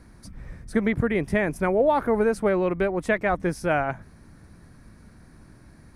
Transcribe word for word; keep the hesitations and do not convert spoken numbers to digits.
It's going to be pretty intense. Now we'll walk over this way a little bit. We'll check out this uh,